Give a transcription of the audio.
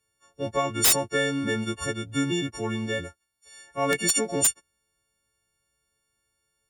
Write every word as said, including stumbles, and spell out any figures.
On parle de centaines, même de près de deux mille pour l'une d'elles. Avec les questions qu'on